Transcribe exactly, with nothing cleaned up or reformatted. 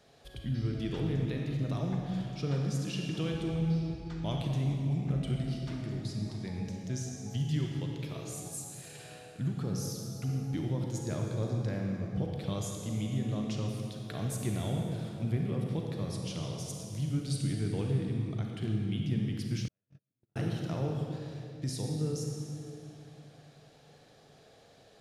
über die Rolle im ländlichen Raum, journalistische Bedeutung, Marketing und natürlich den großen Trend des Videopodcasts. Lukas, du beobachtest ja auch gerade in deinem Podcast die Medienlandschaft ganz genau. Und wenn du auf Podcasts schaust, wie würdest du ihre Rolle im aktuellen Medienmix beschreiben? Vielleicht auch besonders